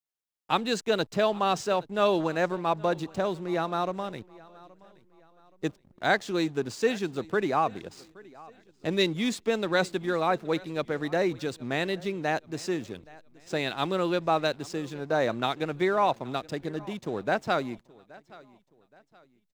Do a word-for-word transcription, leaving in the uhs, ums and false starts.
I'm just going to tell myself no whenever my budget tells me I'm out of money. It, actually, the decisions are pretty obvious. And then you spend the rest of your life waking up every day just managing that decision, saying, I'm going to live by that decision today. I'm not going to veer off. I'm not taking a detour. That's how you...